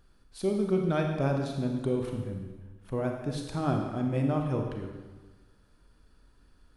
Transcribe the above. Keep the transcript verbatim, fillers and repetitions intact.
So the good knight bade his men go from him, for at this time I may not help you.